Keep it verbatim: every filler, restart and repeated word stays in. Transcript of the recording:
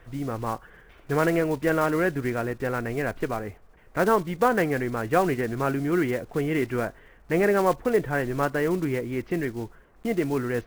ပြီးမှမှမြန်မာနိုင်ငံကိုပြန်လာလိုတဲ့သူတွေကလည်းပြန်လာနိုင်ခဲ့တာဖြစ်ပါတယ်။ဒါကြောင့်ပြည်ပနိုင်ငံတွေမှာရောက်နေတဲ့မြန်မာလူမျိုးတွေရဲ့အခွင့်အရေးတွေအတွက်နိုင်ငံတကာမှာဖွင့်လှစ်ထားတဲ့မြန်မာတန်ယုံတွေရဲ့အရေးချင်းတွေကိုမြင့်တင်ဖို့လိုတဲ့